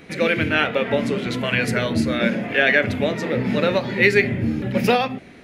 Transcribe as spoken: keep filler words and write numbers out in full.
Got him in that, but Bonza was just funny as hell, so yeah, I gave it to Bonza, but whatever, easy. What's up?